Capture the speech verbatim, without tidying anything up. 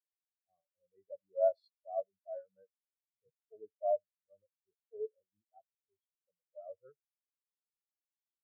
uh, in an A W S cloud environment. So it's fully cloud. You can run it with full elite applications from the browser.